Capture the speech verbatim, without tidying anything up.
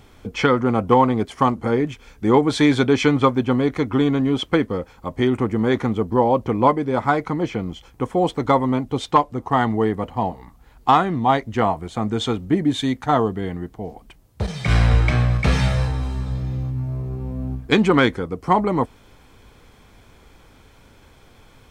Children adorning its front page, the overseas editions of the Jamaica Gleaner newspaper appeal to Jamaicans abroad to lobby their high commissions to force the government to stop the crime wave at home. I'm Mike Jarvis, and this is B B C Caribbean Report. In Jamaica, the problem of